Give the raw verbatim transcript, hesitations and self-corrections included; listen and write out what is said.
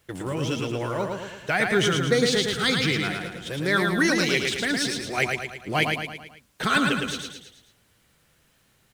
Rosa DeLauro, diapers are basic hygiene items, and they're really expensive, like, like condoms.